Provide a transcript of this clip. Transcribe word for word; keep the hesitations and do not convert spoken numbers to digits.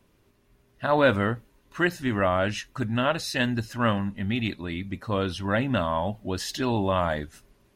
However, Prithviraj could not ascend the throne immediately because Raimal was still alive.